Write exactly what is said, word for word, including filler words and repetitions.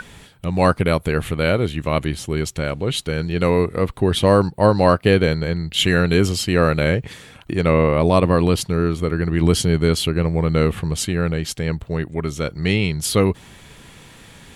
a market out there for that, as you've obviously established. And, you know, of course, our our market, and, and Sharon is a C R N A. You know, a lot of our listeners that are going to be listening to this are going to want to know from a C R N A standpoint, what does that mean? So